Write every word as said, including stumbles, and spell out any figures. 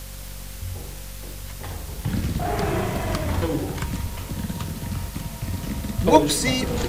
Whoopsie!